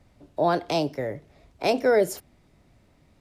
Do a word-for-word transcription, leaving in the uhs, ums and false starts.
on Anchor. Anchor is